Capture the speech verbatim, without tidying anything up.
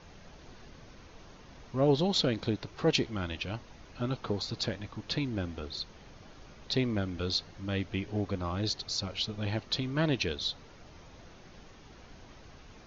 Roles also include the project manager and of course the technical team members. Team members may be organised such that they have team managers.